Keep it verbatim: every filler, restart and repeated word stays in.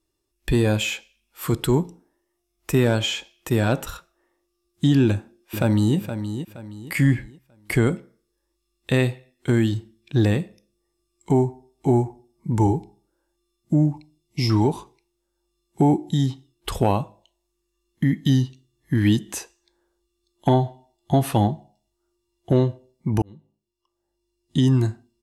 ph photo, th théâtre, il famille, famille, famille, q que, e œil les, o o beau, ou jour, oi trois, ui huit, en enfant, on bon, in